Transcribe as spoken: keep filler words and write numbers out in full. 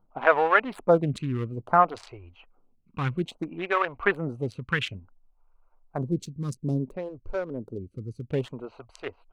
I have already spoken to you of the counter-siege, by which the ego imprisons the suppression, and which it must maintain permanently for the suppression to subsist.